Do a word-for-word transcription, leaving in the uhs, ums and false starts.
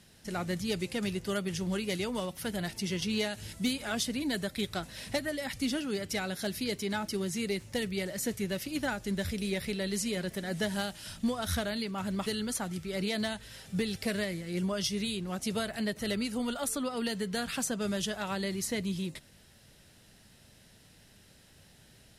العددية بكامل تراب الجمهورية اليوم وقفة احتجاجية بعشرين دقيقة. هذا الاحتجاج يأتي على خلفية نعت وزير التربية الأساتذة في إذاعة داخلية خلال زيارة أداها مؤخرا لمعهد محمد المسعدي بأريانا بالكراية المؤجرين، واعتبار أن التلاميذ هم الأصل وأولاد الدار حسب ما جاء على لسانه.